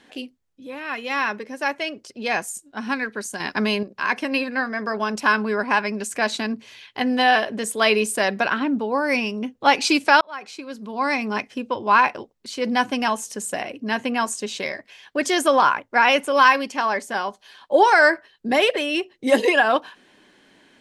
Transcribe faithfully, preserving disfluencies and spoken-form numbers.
Key. Yeah, yeah, because I think, yes, a hundred percent. I mean, I can even remember one time we were having discussion and the this lady said, but I'm boring. Like she felt like she was boring, like people, why she had nothing else to say, nothing else to share, which is a lie, right? It's a lie we tell ourselves. Or maybe, you, you know,